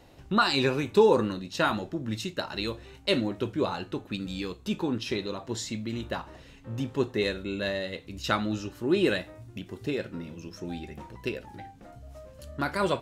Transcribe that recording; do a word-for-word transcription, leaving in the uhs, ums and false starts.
ma il ritorno, diciamo, pubblicitario è molto più alto, quindi io ti concedo la possibilità di poterle, diciamo, usufruire, di poterne usufruire, di poterne. Ma a causa